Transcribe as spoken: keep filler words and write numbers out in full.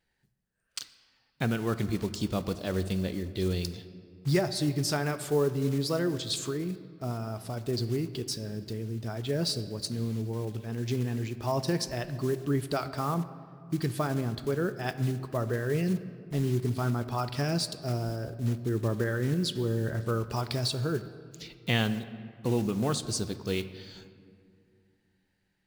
And then where can people keep up with everything that you're doing? Yeah, so you can sign up for the newsletter, which is free, uh, five days a week. It's a daily digest of what's new in the world of energy and energy politics at grid brief dot com. You can find me on Twitter at Nuke Barbarian, and you can find my podcast, uh, Nuclear Barbarians, wherever podcasts are heard. And a little bit more specifically,